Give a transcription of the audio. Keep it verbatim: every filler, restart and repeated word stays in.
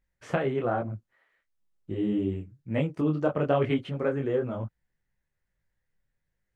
sair lá, mano. E nem tudo dá pra dar o jeitinho brasileiro, não.